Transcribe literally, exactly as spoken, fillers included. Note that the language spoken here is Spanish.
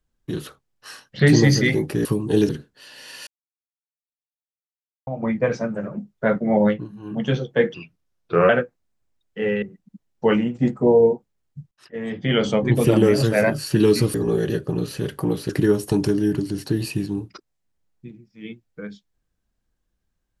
curioso. Sí, Sí, sí, más sí. alguien que fue un electro. Como muy interesante, ¿no? O sea, como en Ujú. muchos aspectos, eh, político, eh, Un filosófico también, o sea, filósofo, era, sí, filósofo uno debería conocer, conocer, escribió bastantes libros de estoicismo. sí, sí, sí. Entonces,